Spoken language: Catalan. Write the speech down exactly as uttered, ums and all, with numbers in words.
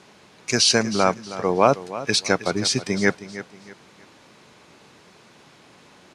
que sembla provat és que a París hi tingué